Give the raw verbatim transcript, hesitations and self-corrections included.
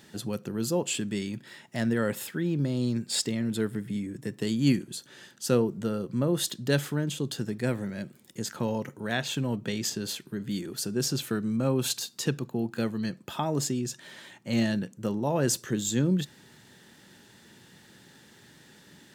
is what the results should be. And there are three main standards of review that they use. So the most deferential to the government is called rational basis review. So this is for most typical government policies, and the law is presumed